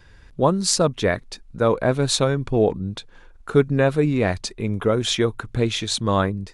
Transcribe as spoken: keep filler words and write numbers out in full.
One subject, though ever so important, could never yet engross your capacious mind.